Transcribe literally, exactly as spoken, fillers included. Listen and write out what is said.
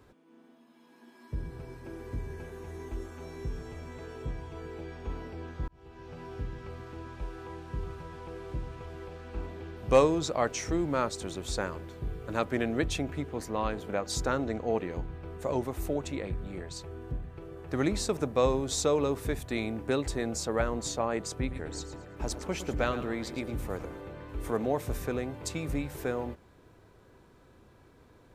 Bose are true masters of sound and have been enriching people's lives with outstanding audio for over forty-eight years. The release of the Bose Solo fifteen built-in surround side speakers has pushed the boundaries even further for a more fulfilling T V, film,